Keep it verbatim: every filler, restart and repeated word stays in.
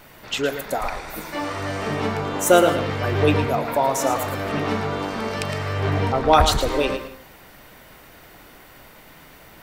Drip dive. Suddenly, my weight belt falls off completely. I watch the weight